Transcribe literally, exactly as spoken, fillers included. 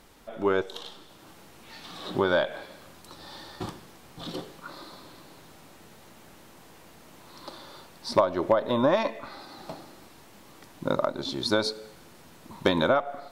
with with that. Slide your weight in there. I just use this, bend it up,